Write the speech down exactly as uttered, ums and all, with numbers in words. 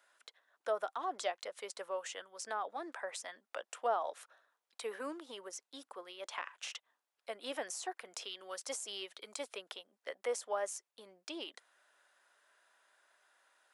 though the object of his devotion was not one person, but twelve, to whom he was equally attached. And even Surcantine was deceived into thinking that this was indeed